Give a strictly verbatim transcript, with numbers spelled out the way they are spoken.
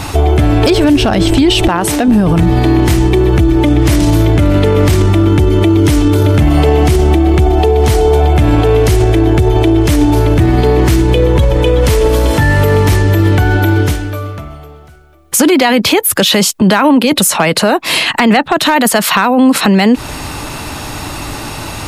Ich wünsche euch viel Spaß beim Hören. Solidaritätsgeschichten, darum geht es heute. Ein Webportal, das Erfahrungen von Menschen